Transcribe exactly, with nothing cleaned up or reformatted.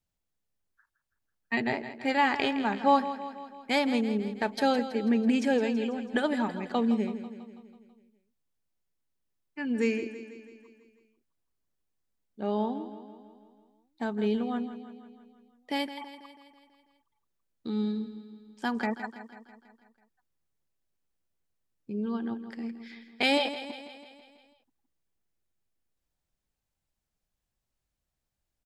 Đấy, đấy. Thế là em bảo thôi, thế thì mình tập chơi thì mình đi chơi với anh ấy luôn, đỡ phải hỏi mấy câu như thế. Làm gì. Đúng, hợp lý luôn. Thế ừ. Xong cái tính luôn, ok. Ê,